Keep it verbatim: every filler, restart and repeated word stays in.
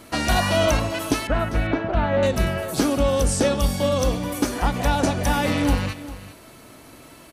Acabou pra mim e pra ele, jurou seu amor, a casa caiu.